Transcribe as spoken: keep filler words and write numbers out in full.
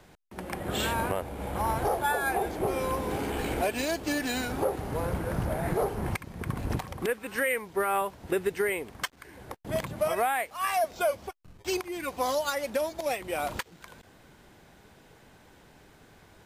Come on. Live the dream, bro. Live the dream. All right. I am so fucking beautiful. I don't blame ya.